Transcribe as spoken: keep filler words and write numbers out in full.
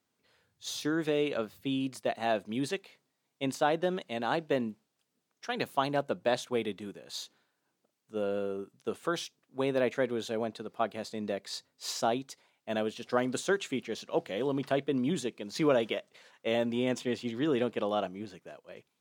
survey of feeds that have music inside them, and I've been trying to find out the best way to do this. The the first way that I tried was I went to the Podcast Index site, and I was just trying the search feature. I said, okay, let me type in music and see what I get. And the answer is you really don't get a lot of music that way.